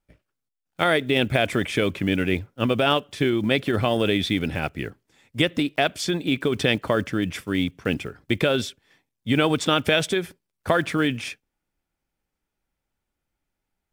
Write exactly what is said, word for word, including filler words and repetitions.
All right, Dan Patrick Show community. I'm about to make your holidays even happier. Get the Epson EcoTank cartridge-free printer. Because you know what's not festive? Cartridge